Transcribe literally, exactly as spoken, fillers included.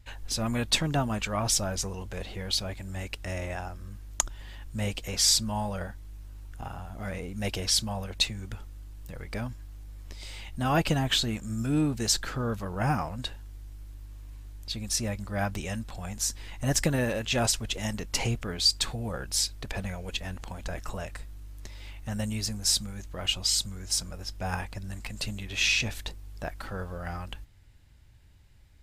So I'm going to turn down my draw size a little bit here so I can make a um, make a smaller uh, or a, make a smaller tube. There we go. Now I can actually move this curve around. So you can see I can grab the endpoints, and it's going to adjust which end it tapers towards depending on which endpoint I click. And then using the smooth brush, I'll smooth some of this back and then continue to shift that curve around.